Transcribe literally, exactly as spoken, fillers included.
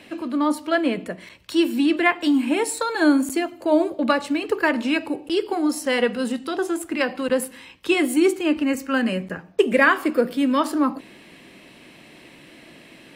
do nosso planeta, que vibra em ressonância com o batimento cardíaco e com os cérebros de todas as criaturas que existem aqui nesse planeta. Esse gráfico aqui mostra uma